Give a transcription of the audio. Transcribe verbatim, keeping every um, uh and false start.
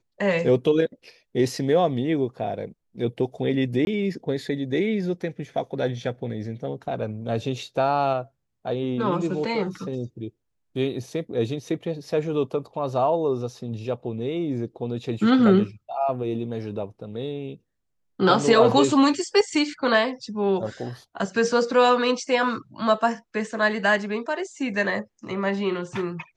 É. Eu tô. le- Esse meu amigo, cara, eu tô com ele desde. Conheço ele desde o tempo de faculdade de japonês. Então, cara, a gente tá aí indo e Nossa, voltando tempo. sempre. E sempre- A gente sempre se ajudou tanto com as aulas, assim, de japonês, e quando eu tinha dificuldade, eu Uhum. ajudava, ele me ajudava também. Nossa, e Quando, é um às curso vezes, muito específico, né? Tipo, é um curso. as pessoas provavelmente têm a- uma pa- personalidade bem parecida, né? Imagino, assim.